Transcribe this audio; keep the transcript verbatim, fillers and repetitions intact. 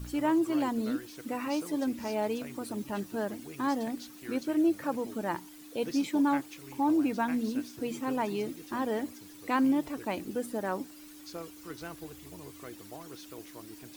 चिरां जिल्लानि गाहाय सोलोंथायारि फसंथानफोर आरो बेफोरनि खाबुफोरा एडमिशनाव खम बिबांनि फैसा लायो आरो गाननो थाखाय बोसोराव